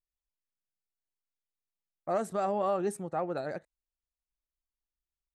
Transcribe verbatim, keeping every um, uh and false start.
خلاص بقى هو اه جسمه اتعود على اكل.